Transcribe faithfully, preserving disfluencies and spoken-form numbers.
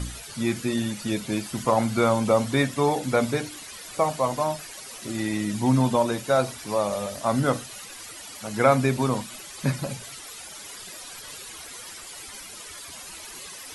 qui était, qui était sous forme d'un, d'un béton, d'un béton, pardon, et Bono dans les cases, tu vois, un mur. Un grande Bono.